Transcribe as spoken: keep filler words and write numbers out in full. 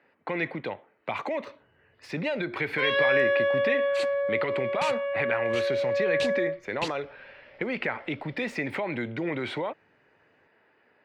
qu'en écoutant. Par contre, c'est bien de préférer parler qu'écouter, mais quand on parle, eh ben on veut se sentir écouté, c'est normal. Et oui, car écouter, c'est une forme de don de soi.